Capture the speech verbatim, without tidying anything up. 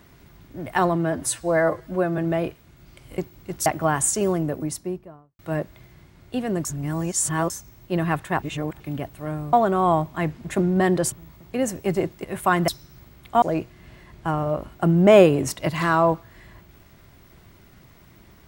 elements where women may, it, it's that glass ceiling that we speak of, but even the Ellie's house, you know, have traps you can get through. All in all, I tremendous, it is, it, it, I find that awfully uh, amazed at how